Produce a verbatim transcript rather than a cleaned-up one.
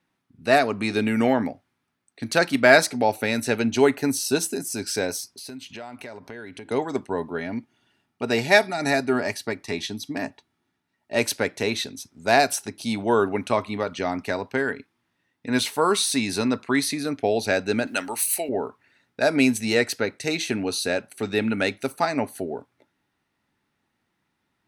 That would be the new normal. Kentucky basketball fans have enjoyed consistent success since John Calipari took over the program, but they have not had their expectations met. Expectations. That's the key word when talking about John Calipari. In his first season, the preseason polls had them at number four. That means the expectation was set for them to make the Final Four.